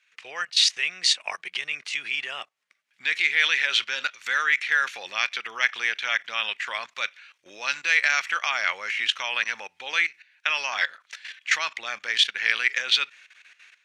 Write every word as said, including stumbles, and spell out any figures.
Reports things are beginning to heat up. Nikki Haley has been very careful not to directly attack Donald Trump, but one day after Iowa, she's calling him a bully and a liar. Trump lambasted Haley as a